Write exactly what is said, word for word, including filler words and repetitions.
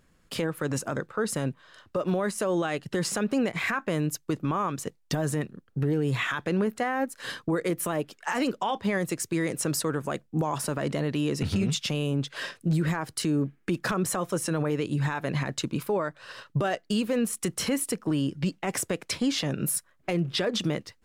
care for this other person, but more so like there's something that happens with moms that doesn't really happen with dads, where it's like, I think all parents experience some sort of like loss of identity is a mm-hmm. huge change. You have to become selfless in a way that you haven't had to before. But even statistically, the expectations and judgment